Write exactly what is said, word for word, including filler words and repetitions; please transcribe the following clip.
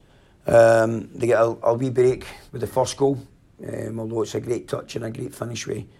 Um, they get a, a wee break with the first goal, um, although it's a great touch and a great finish with